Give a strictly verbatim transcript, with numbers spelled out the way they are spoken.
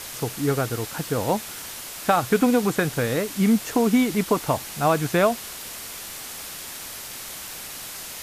계속 이어가도록 하죠. 자, 교통정보센터에 임초희 리포터 나와주세요.